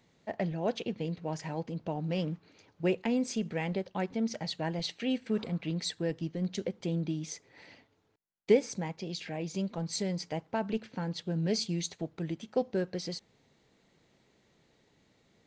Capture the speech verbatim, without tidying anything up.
A large event was held in Palmeng, where A N C-branded items as well as free food and drinks were given to attendees. This matter is raising concerns that public funds were misused for political purposes.